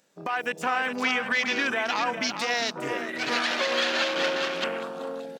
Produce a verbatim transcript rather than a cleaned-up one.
By the time we agree to do that, I'll be dead.